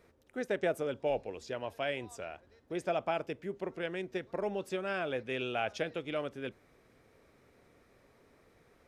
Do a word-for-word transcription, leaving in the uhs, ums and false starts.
Questa è Piazza del Popolo, siamo a Faenza. Questa è la parte più propriamente promozionale della cento chilometri del